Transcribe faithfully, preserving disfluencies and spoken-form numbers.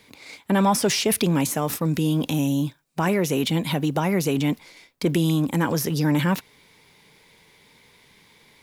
And I'm also shifting myself from being a buyer's agent, heavy buyer's agent, to being, and that was a year and a half